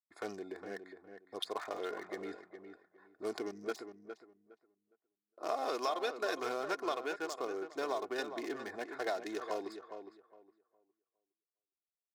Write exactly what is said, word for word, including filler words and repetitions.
الفن اللي هناك لا بصراحة جميل. لو انت من الناس اه العربيات، لا ده هناك العربيات يا اسطى تلاقي العربية البي ام هناك حاجة عادية خالص.